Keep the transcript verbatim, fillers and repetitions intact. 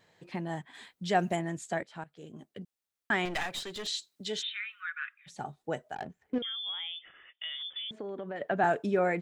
kind of jump in and start talking. Do you mind actually just just sharing more about yourself with us? No, I, uh, a little bit about your